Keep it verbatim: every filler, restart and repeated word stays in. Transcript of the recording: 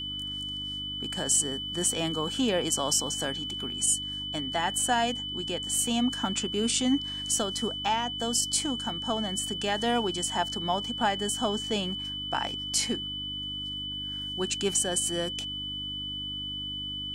because uh, this angle here is also thirty degrees. And that side, we get the same contribution. So to add those two components together, we just have to multiply this whole thing by two, which gives us a